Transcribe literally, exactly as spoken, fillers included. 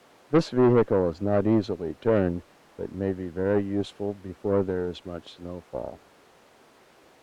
This vehicle is not easily turned, but may be very useful before there is much snowfall.